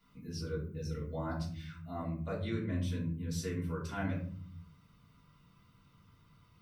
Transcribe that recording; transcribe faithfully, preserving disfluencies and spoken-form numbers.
Is it a is it a want? Um, but you had mentioned, you know, saving for retirement.